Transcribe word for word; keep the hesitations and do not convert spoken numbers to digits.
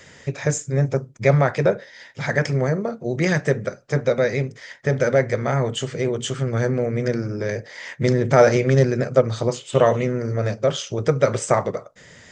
تحس ان انت تجمع كده الحاجات المهمه، وبيها تبدا تبدا بقى ايه، تبدا بقى تجمعها وتشوف ايه، وتشوف المهم ومين ال مين اللي بتاع ده ايه، مين اللي نقدر نخلصه بسرعه ومين اللي ما نقدرش، وتبدا بالصعب بقى.